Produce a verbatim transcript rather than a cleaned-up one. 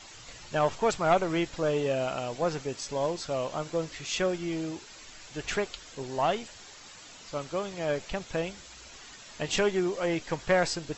Now, of course, my other replay uh, uh, was a bit slow, so I'm going to show you the trick live. So I'm going uh, campaign and show you a comparison between